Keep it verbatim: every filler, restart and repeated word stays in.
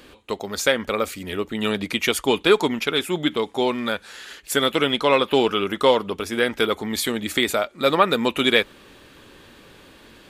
come sempre alla fine l'opinione di chi ci ascolta. Io comincerei subito con il senatore Nicola Latorre, lo ricordo, presidente della Commissione Difesa. La domanda è molto diretta.